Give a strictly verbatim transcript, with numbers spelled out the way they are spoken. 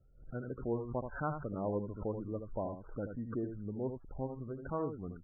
and it was but half an hour before he left Fox that he gave him the most positive encouragement.